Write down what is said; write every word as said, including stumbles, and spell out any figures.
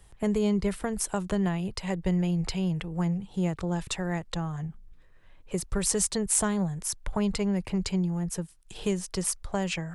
and the indifference of the night had been maintained when he had left her at dawn. His persistent silence pointing the continuance of his displeasure